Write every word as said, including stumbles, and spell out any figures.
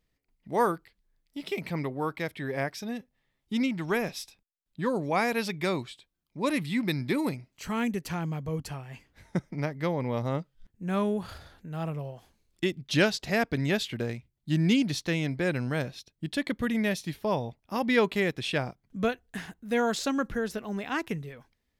Work? You can't come to work after your accident. You need to rest. You're white as a ghost. What have you been doing? Trying to tie my bow tie. Not going well, huh? No, not at all. It just happened yesterday. You need to stay in bed and rest. You took a pretty nasty fall. I'll be okay at the shop. But there are some repairs that only I can do.